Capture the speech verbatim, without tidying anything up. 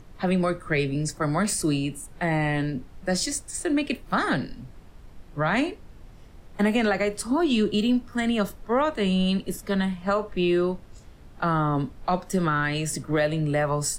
having more cravings for more sweets, and that just doesn't make it fun, right? And again, like I told you, eating plenty of protein is gonna help you um, optimize ghrelin levels